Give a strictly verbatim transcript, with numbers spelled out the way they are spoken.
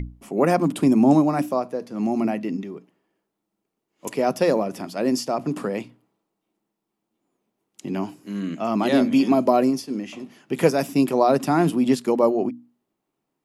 For what happened between the moment when I thought that to the moment I didn't do it. Okay, I'll tell you a lot of times. I didn't stop and pray. You know? Mm. Um, I yeah, didn't beat man. my body in submission. Because I think a lot of times we just go by what we